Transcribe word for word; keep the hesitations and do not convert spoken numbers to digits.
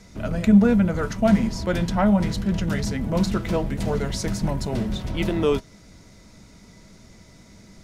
and they can live into their twenties, but in Taiwanese pigeon racing, most are killed before they're six months old. Even those